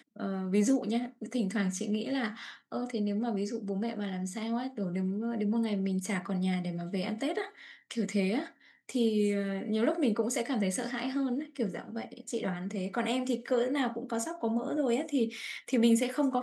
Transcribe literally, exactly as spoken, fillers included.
Ờ, ví dụ nhá, thỉnh thoảng chị nghĩ là, ơ, thế nếu mà ví dụ bố mẹ mà làm sao á, kiểu, đến m đến một ngày mình chả còn nhà để mà về ăn Tết á, kiểu thế á, thì, ờ, nhiều lúc mình cũng sẽ cảm thấy sợ hãi hơn á, kiểu dạng vậy, chị đoán thế. Còn em thì cỡ nào cũng có sắp có mỡ rồi á, thì thì mình sẽ không có